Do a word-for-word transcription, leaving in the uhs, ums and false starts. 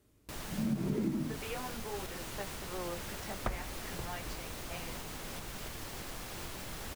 The Beyond Borders Festival of Contemporary African Writing is